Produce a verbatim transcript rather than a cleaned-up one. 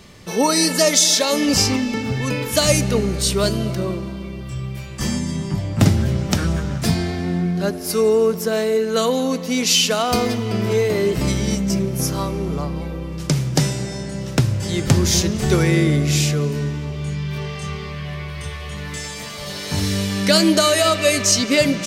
会再伤心，不再动拳头。他坐在楼梯上，也已经苍老，已不是对手。感到要被欺骗。